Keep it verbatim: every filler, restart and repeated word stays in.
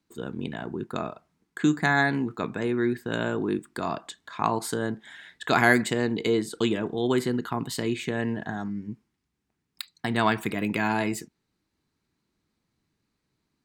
them. You know, we've got Kukan, we've got Bayreuther, we've got Carlson. Scott Harrington is, you know, always in the conversation. Um, I know I'm forgetting guys.